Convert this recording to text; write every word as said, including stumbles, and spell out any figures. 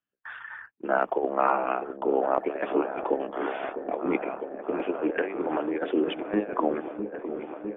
na con a, con a Playa Solar, con a Única, con esa de con Manera Sur de España, con